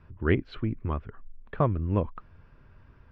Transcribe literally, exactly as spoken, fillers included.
Great sweet mother, come and look.